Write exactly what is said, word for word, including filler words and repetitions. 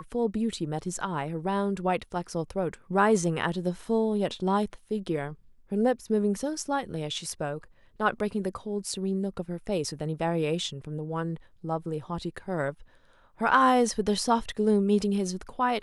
full beauty met his eye, her round, white, flexible throat rising out of the full yet lithe figure, her lips moving so slightly as she spoke, not breaking the cold, serene look of her face with any variation from the one lovely, haughty curve, her eyes with their soft gloom meeting his with quiet,